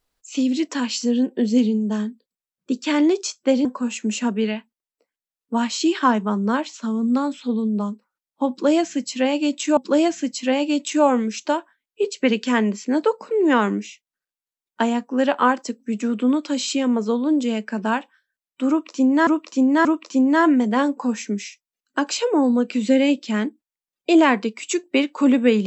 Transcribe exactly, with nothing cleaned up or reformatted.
Sivri taşların üzerinden, dikenli çitlerin koşmuş habire. Vahşi hayvanlar sağından solundan hoplaya sıçraya geçiyor, hoplaya sıçraya geçiyormuş da hiçbiri kendisine dokunmuyormuş. Ayakları artık vücudunu taşıyamaz oluncaya kadar durup dinlen, durup dinlen, durup dinlenmeden koşmuş. Akşam olmak üzereyken ileride küçük bir kulübe